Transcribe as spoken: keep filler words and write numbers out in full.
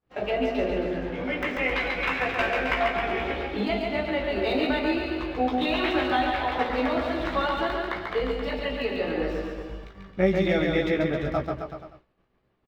Against it. You mean to say that violence is not prohibited? Yes, definitely. Anybody who claims the life of an innocent person is definitely a terrorist. Nigeria will get it.